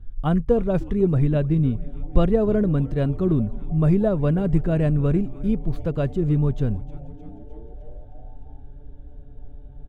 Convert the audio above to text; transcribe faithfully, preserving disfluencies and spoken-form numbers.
आंतरराष्ट्रीय महिला दिनी पर्यावरण मंत्र्यांकडून महिला वनाधिकाऱ्यांवरील ई पुस्तकाचे विमोचन.